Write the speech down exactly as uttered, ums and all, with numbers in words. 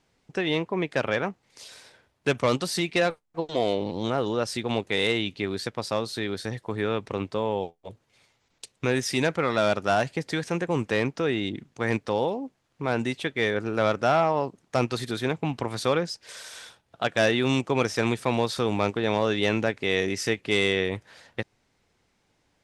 bastante bien con mi carrera. De pronto sí queda como una duda, así como que, hey, ¿qué hubiese pasado si hubieses escogido de pronto medicina? Pero la verdad es que estoy bastante contento y pues en todo me han dicho que la verdad, o- tanto situaciones como profesores, acá hay un comercial muy famoso de un banco llamado Vivienda que dice que